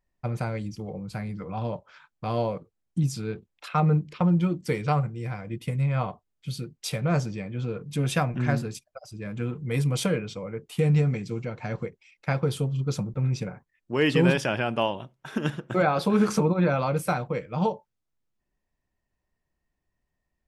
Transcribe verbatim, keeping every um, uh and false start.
他们三个一组，我们三个一组，然后然后一直他们他们就嘴上很厉害，就天天要就是前段时间就是就是项目开始的前段时间、嗯、就是没什么事儿的时候，就天天每周就要开会，开会说不出个什么东西来。我已经能想象到了。对啊，说不出什么东西来，然后就散会，然后